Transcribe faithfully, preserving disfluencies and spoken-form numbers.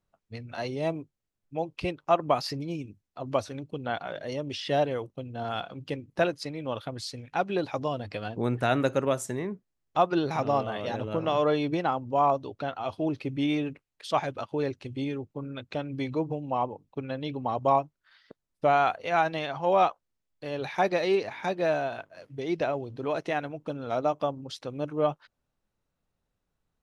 من ايام، ممكن اربع سنين، اربع سنين كنا ايام الشارع، وكنا يمكن ثلاث سنين ولا خمس سنين قبل الحضانة كمان. وانت عندك اربع سنين؟ قبل الحضانة اه يا يعني كنا لهوي. قريبين عن بعض، وكان اخوه الكبير صاحب اخويا الكبير، وكنا كان بيجيبهم مع، كنا نيجوا مع بعض. فيعني هو الحاجة ايه، حاجة بعيدة قوي دلوقتي، يعني ممكن العلاقة مستمرة